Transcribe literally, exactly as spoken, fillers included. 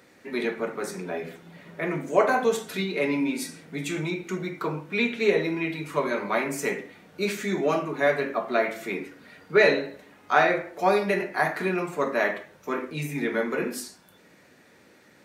major purpose in life. And what are those three enemies which you need to be completely eliminating from your mindset if you want to have that applied faith? Well, I have coined an acronym for that, for easy remembrance.